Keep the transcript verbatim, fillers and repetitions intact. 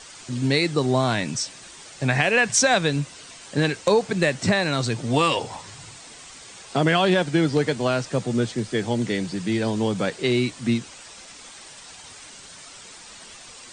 made the lines, and I had it at seven, and then it opened at ten, and I was like, whoa. I mean, all you have to do is look at the last couple of Michigan State home games. They beat Illinois by eight, beat